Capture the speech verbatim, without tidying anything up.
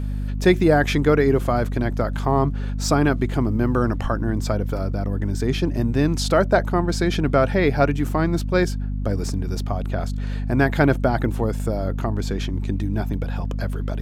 Take the action, go to eight oh five connect dot com, sign up, become a member and a partner inside of uh, that organization, and then start that conversation about, hey, how did you find this place? By listening to this podcast. And that kind of back and forth uh, conversation can do nothing but help everybody.